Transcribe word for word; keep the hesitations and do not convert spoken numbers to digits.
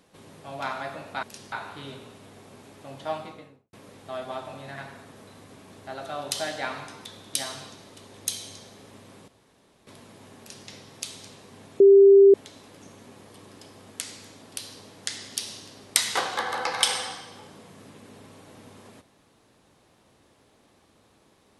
มาวางไว้ตรงปากปากทีตรงช่องที่เป็นรอยวาล์วตรงนี้นะครับแล้วเราก็ก็ย้ำย้ำ